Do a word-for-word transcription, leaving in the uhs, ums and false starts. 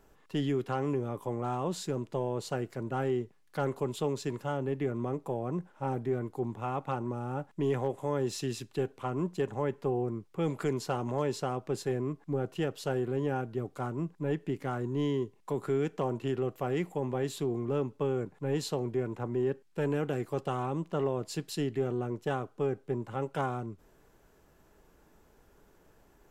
ที่อยู่ทางเหนือของลาวเสื่อมต่อใส่กันได้การขนส่งสินค้าในเดือนมังกรห้าเดือนกุมภาผ่านมามี หกร้อยสี่สิบเจ็ดพันเจ็ดร้อย โตนเพิ่มขึ้น สามร้อยยี่สิบเปอร์เซ็นต์ เมื่อเทียบใส่ระยะเดียวกันในปีกายนี้ก็คือตอนที่รถไฟความไวสูงเริ่มเปิดในสองเดือนทมิตแต่แนวใดก็ตามตลอดสิบสี่เดือนหลังจากเปิดเป็นทางการ